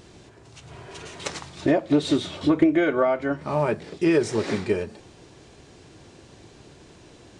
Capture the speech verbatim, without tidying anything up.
Yep, this is looking good, Roger. Oh, it is looking good.